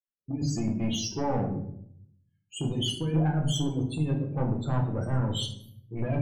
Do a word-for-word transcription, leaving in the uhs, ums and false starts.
use thee, be strong. So they spread Absalom a tent upon the top of the house. And